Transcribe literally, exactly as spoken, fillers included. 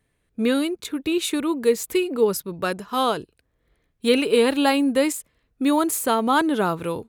میٲنۍ چھٹی شروع گٔژھتھٕے گوس بہٕ بدحال ییٚلہ ایر لاین دٔسۍ میون سامانہٕ راوروو۔